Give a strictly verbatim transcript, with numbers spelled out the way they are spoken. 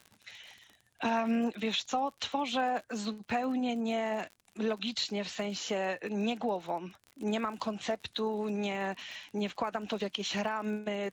Um, wiesz co, tworzę zupełnie nie logicznie, w sensie nie głową. Nie mam konceptu, nie, nie wkładam to w jakieś ramy,